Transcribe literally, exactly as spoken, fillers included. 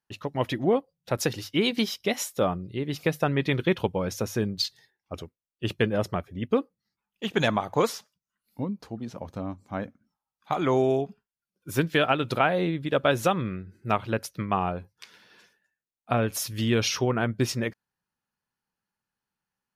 ich gucke mal auf die Uhr, tatsächlich ewig gestern, ewig gestern mit den Retro Boys. Das sind, also ich bin erstmal Philippe. Ich bin der Markus. Und Tobi ist auch da. Hi. Hallo. Sind wir alle drei wieder beisammen nach letztem Mal, als wir schon ein bisschen